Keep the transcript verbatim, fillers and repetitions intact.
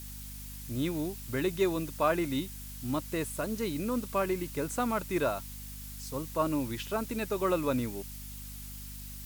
ನೀವು ಬೆಳಿಗ್ಗೆ ಒಂದ್ ಪಾಳಿಲಿ ಮತ್ತೆ ಸಂಜೆ ಇನ್ನೊಂದ್ ಪಾಳಿಲಿ ಕೆಲ್ಸ ಮಾಡ್ತೀರಾ? ಸ್ವಲ್ಪನೂ ವಿಶ್ರಾಂತಿನೇ ತಗೊಳಲ್ವಾ ನೀವು?